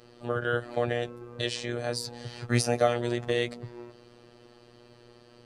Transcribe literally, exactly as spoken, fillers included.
murder hornet issue has recently gotten really big.